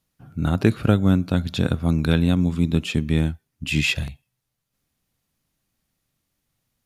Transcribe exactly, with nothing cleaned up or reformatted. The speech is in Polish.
na tych fragmentach, gdzie Ewangelia mówi do ciebie dzisiaj.